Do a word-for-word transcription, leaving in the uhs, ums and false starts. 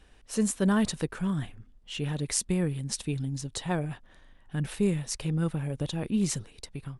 Since the night of the crime, she had experienced feelings of terror, and fears came over her that are easily to be comforted.